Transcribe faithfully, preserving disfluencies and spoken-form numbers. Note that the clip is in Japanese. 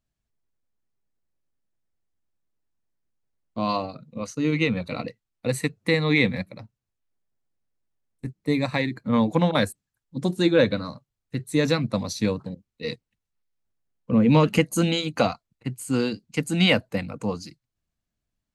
ああ、そういうゲームやから、あれ。あれ設定のゲームやから。設定が入るか、うん、この前、おとついぐらいかな、徹夜ジャン玉しようと思って、この今、ケツにか、ケツ、ケツにやったんやな、当時。